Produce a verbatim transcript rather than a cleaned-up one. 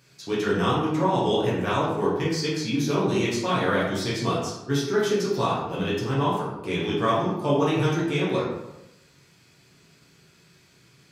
which are non-withdrawable and valid for Pick six use only, expire after six months. Restrictions apply. Limited time offer. Gambling problem? Call one eight hundred gambler.